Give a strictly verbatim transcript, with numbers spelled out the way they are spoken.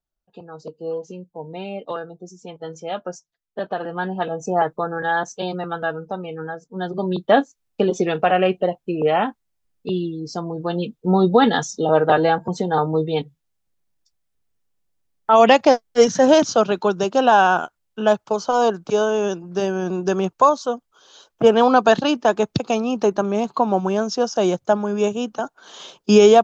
que no se quede sin comer. Obviamente si siente ansiedad, pues tratar de manejar la ansiedad con unas, eh, me mandaron también unas, unas gomitas que le sirven para la hiperactividad y son muy bueni- muy buenas, la verdad le han funcionado muy bien. Ahora que dices eso, recordé que la, la esposa del tío de, de- de mi esposo tiene una perrita que es pequeñita y también es como muy ansiosa y está muy viejita y ella